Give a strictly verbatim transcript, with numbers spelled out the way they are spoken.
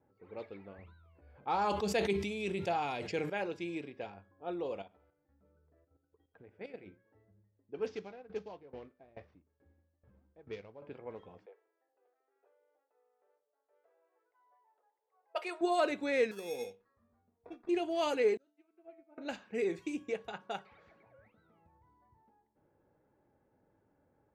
Cioccolato il no. Ah, cos'è che ti irrita? Il cervello ti irrita. Allora. Clefairy? Dovresti parlare dei Pokémon? Eh sì. È vero, a volte trovano cose. Ma che vuole quello? Chi lo vuole? Non ti voglio parlare, via!